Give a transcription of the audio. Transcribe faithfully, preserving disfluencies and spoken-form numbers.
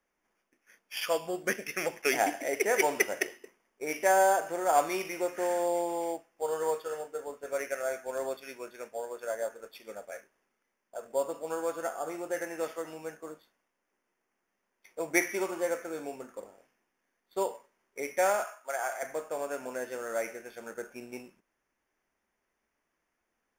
সব মুভমেন্টের মতোই হ্যাঁ এটা বন্ধ থাকে। এটা ধরুন আমি বিগত পনেরো বছরের মধ্যে বলতে পারি, কারণ আমি পনেরো বছরই বলছি, কারণ পনেরো বছর আগে অতটা ছিল না পাইল। গত পনেরো বছরে আমি বোধহয় এটা নিয়ে দশ বার মুভমেন্ট করেছি এবং ব্যক্তিগত জায়গা থেকে মুভমেন্ট করা হয়। সো এটা মানে একবার তো আমাদের মনে আছে আমরা রাইটার্সের সামনে প্রায় তিন দিন